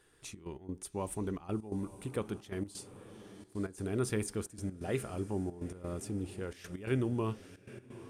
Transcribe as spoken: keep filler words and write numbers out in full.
und zwar von dem Album Kick Out the Jams von neunzehnhunderteinundsechzig aus diesem Live-Album und eine ziemlich schwere Nummer.